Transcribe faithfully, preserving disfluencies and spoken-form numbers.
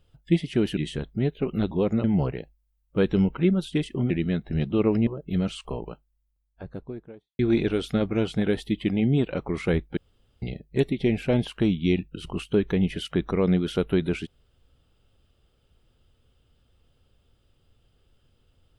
тысяча восемьдесят метров над Горным морем, поэтому климат здесь умерен элементами дуровневого и морского. А какой красивый и разнообразный растительный мир окружает поселение. Это тяньшанская ель с густой конической кроной высотой до шести